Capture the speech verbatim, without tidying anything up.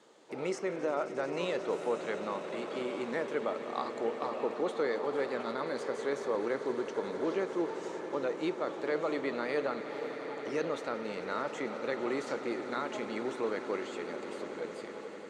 Mislim da, da nije to potrebno i, i, i ne treba, ako, ako postoje određena namenska sredstva u republičkom budžetu, onda ipak trebali bi na jedan jednostavniji način regulisati način i uslove korišćenja tih subvencija.